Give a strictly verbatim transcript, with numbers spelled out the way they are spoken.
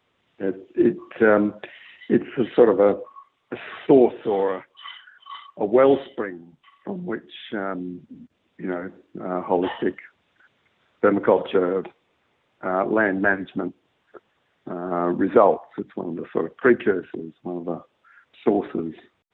It, it um, it's a sort of a, a source or a, a wellspring from which um, you know uh, holistic permaculture uh, land management uh, results. It's one of the sort of precursors, one of the sources